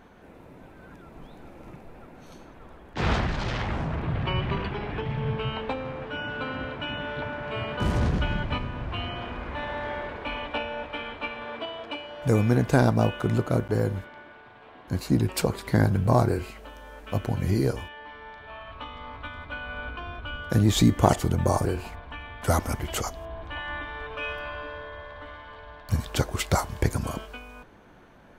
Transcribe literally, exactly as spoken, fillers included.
There were many times I could look out there and, and see the trucks carrying the bodies up on the hill. And you see parts of the bodies dropping out the truck. And the truck would stop and pick them up.